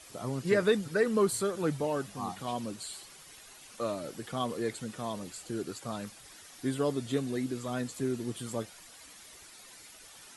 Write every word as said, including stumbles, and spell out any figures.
I want yeah, they they most certainly borrowed from Watch. the comics, uh, the com the X-Men comics too. At this time, these are all the Jim Lee designs too, which is like